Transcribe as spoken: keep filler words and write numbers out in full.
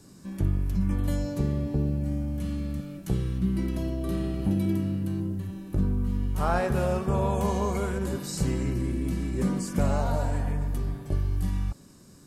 I, the Lord of sea and sky,